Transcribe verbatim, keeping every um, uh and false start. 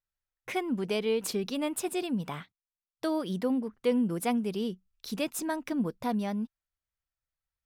큰 무대를 즐기는 체질입니다. 또 이동국 등 노장들이 기대치만큼 못하면